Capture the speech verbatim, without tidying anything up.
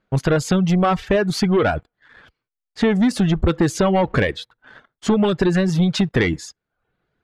demonstração de má-fé do segurado. Serviço de proteção ao crédito. Súmula trezentos e vinte e três.